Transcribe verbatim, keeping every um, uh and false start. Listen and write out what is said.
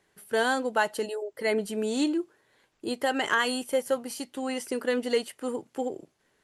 frango, bate ali o creme de milho e também aí você substitui assim o creme de leite por, por